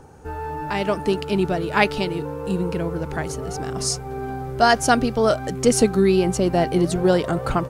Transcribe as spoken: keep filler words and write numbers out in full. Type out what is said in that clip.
I don't think anybody, I can't even get over the price of this mouse. But some people disagree and say that it is really uncomfortable.